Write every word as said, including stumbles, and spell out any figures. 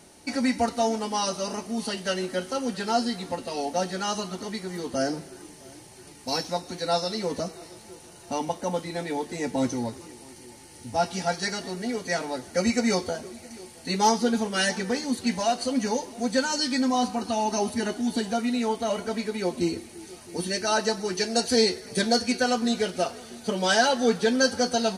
कभी पढ़ता हूँ नमाज और रकू सजदा नहीं करता, वो जनाजे की पढ़ता होगा। जनाजा तो कभी कभी होता है ना, पांच वक्त तो जनाजा नहीं होता। हाँ, मक्का मदीना में होते हैं पांचों वक्त, बाकी हर जगह तो नहीं होते हर वक्त, कभी कभी होता है। तो इमाम साहब ने फरमाया कि भाई उसकी बात समझो, वो जनाजे की नमाज पढ़ता होगा, उसके रकू सजदा भी नहीं होता और कभी कभी होती है। उसने कहा जब वो जन्नत से जन्नत की तलब नहीं करता, फरमाया वो जन्नत का तलब